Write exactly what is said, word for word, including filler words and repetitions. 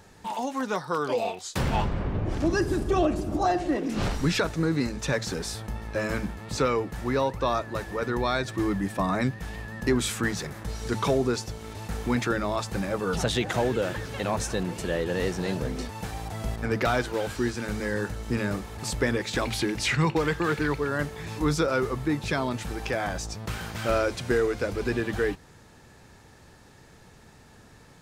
Over the hurdles. Well, this is going splendid. We shot the movie in Texas, and so we all thought, like, weather-wise, we would be fine. It was freezing. The coldest winter in Austin ever. It's actually colder in Austin today than it is in England. And the guys were all freezing in their, you know, spandex jumpsuits or whatever they were wearing. It was a, a big challenge for the cast uh, to bear with that, but they did a great